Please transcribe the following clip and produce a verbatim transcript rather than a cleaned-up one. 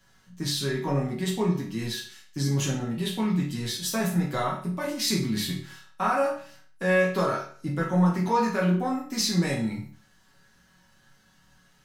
της οικονομικής πολιτικής, της δημοσιονομικής πολιτικής στα εθνικά υπάρχει σύγκληση. Άρα ε, τώρα, υπερκομματικότητα λοιπόν τι σημαίνει?